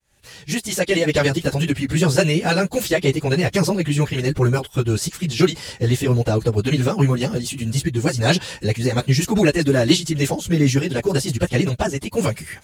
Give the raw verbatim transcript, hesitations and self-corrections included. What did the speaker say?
Justice à Calais avec un verdict attendu depuis plusieurs années. Alain Confiac a été condamné à quinze ans de réclusion criminelle pour le meurtre de Siegfried Joly. Les faits remontent à octobre deux mille vingt, rue Molien, à l'issue d'une dispute de voisinage. L'accusé a maintenu jusqu'au bout la thèse de la légitime défense, mais les jurés de la cour d'assises du Pas-de-Calais n'ont pas été convaincus.